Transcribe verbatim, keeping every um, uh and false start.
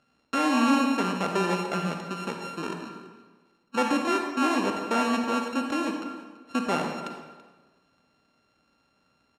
I knew some had always ahead, he said slowly. But they didn't know what Brian was to do. He paused.